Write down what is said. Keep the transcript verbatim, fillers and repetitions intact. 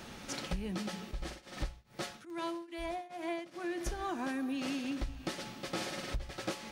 Him, proud Edward's army.